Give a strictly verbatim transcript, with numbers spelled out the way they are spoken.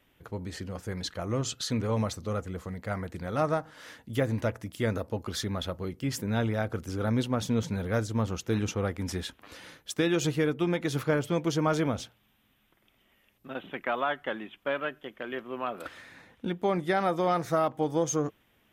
Εκπομπής είναι ο Θέμης Καλός. Συνδεόμαστε τώρα τηλεφωνικά με την Ελλάδα για την τακτική ανταπόκρισή μας από εκεί. Στην άλλη άκρη της γραμμής μας είναι ο συνεργάτης μας, ο Στέλιος Ορακιντσής. Στέλιο, σε χαιρετούμε και σε ευχαριστούμε που είσαι μαζί μας. Να είστε καλά, καλησπέρα και καλή εβδομάδα. Λοιπόν, για να δω αν θα αποδώσω